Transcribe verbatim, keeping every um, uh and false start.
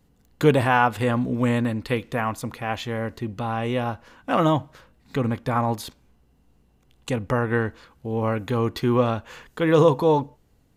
good to have him win and take down some cash here to buy, uh, I don't know, go to McDonald's, get a burger, or go to uh, go to your local